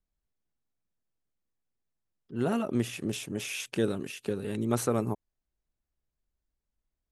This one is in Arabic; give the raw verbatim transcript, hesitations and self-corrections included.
لا لا، مش مش مش كده، مش كده يعني مثلا.